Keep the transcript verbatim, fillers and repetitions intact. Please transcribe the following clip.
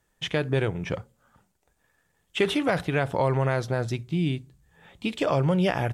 کرد بره اونجا. چرچیل وقتی رفت آلمان از نزدیک دید، دید که آلمان یه